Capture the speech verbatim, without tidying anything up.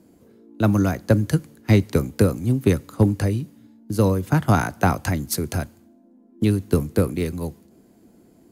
là một loại tâm thức hay tưởng tượng những việc không thấy rồi phát họa tạo thành sự thật, như tưởng tượng địa ngục.